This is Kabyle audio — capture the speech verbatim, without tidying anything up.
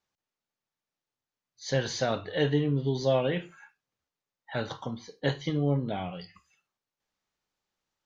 Serseɣ-d adrim d uẓarif, ḥedqemt a tin ur neɛrif.